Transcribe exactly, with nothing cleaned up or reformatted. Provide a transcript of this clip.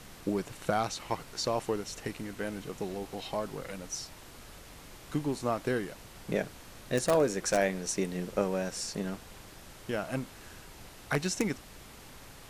with fast software that's taking advantage of the local hardware, and it's Google's not there yet. Yeah, it's always exciting to see a new O S, you know. Yeah, and I just think it's